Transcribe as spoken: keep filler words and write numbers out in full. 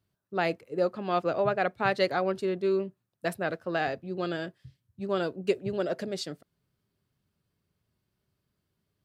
Like they'll come off like, oh, I got a project I want you to do. That's not a collab. You wanna, you wanna get, you want a commission from.